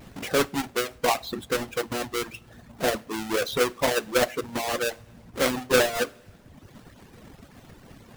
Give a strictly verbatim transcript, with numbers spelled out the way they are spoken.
Turkey both bought substantial numbers of the uh, so-called Russian model. And uh,